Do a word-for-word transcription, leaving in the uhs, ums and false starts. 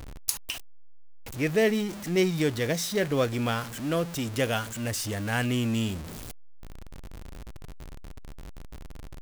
Githeri nĩ irio njega cia andũ agima no ti njega na ciana nini.